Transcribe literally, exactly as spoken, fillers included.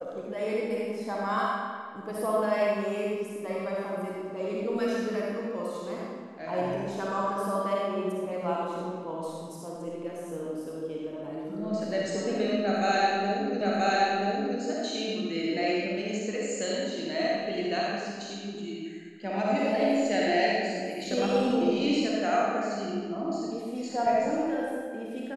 Porque daí ele teria que chamar o pessoal da R Edes, que daí vai fazer, porque daí ele não mexe direto no poste, né? É. Aí tem que chamar o pessoal da R Edes para ir lá mexer no poste, fazer ligação, não sei o que, verdade. Nossa, deve ser também um trabalho tão, trabalho tão cansativo dele, né? E também estressante, né? Porque ele dá com esse tipo de... que é uma violência, né? Você tem que chamar a polícia e tal, para assim, nossa, e fica muitas, e fica